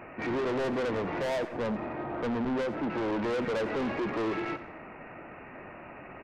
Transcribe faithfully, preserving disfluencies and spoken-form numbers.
You hear a little bit of applause from, from the New York people who were there, but I think that they